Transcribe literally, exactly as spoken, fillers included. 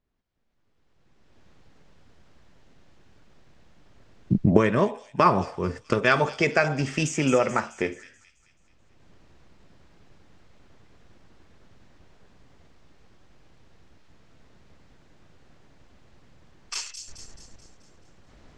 Bueno, vamos, pues to- veamos qué tan difícil lo armaste.